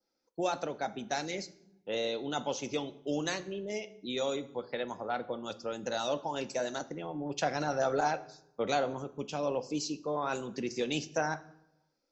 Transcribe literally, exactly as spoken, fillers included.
cuatro capitanes, eh, una posición unánime, y hoy pues queremos hablar con nuestro entrenador, con el que además teníamos muchas ganas de hablar, pues claro, hemos escuchado a los físicos, al nutricionista,